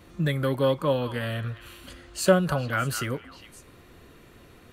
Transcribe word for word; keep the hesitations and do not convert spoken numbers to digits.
令到嗰個嘅傷痛減少。